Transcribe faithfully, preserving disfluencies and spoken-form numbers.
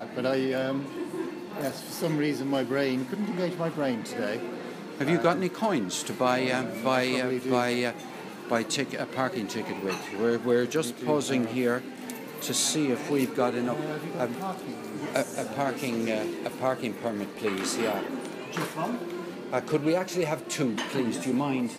But I, um, yes, for some reason my brain couldn't engage my brain today. Have you got any coins to buy uh, buy uh, buy uh, buy tic- a parking ticket with? We're we're just pausing here to see if we've got enough. Uh, got parking? A, a parking uh, a parking permit, please. Yeah. Where you from? Uh, could we actually have two, please? Do you mind?